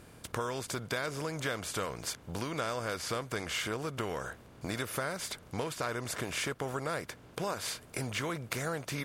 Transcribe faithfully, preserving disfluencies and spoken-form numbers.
Pearls to dazzling gemstones, Blue Nile has something she'll adore. Need it fast? Most items can ship overnight. Plus, enjoy guaranteed